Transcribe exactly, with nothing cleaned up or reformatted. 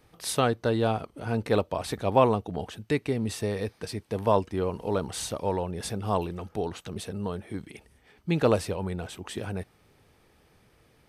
saita ja hän kelpaa sekä vallankumouksen tekemiseen että sitten valtion olemassaolon ja sen hallinnon puolustamisen noin hyvin. Minkälaisia ominaisuuksia hänet